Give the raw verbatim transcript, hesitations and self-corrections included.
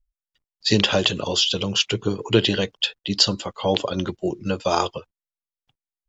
Sie enthalten Ausstellungsstücke oder direkt die zum Verkauf angebotene Ware.